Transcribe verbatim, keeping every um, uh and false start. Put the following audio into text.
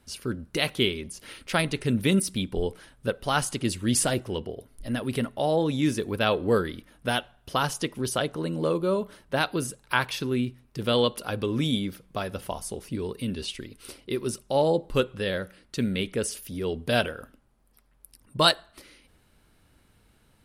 for decades trying to convince people that plastic is recyclable and that we can all use it without worry. That plastic recycling logo, that was actually developed, I believe, by the fossil fuel industry. It was all put there to make us feel better. But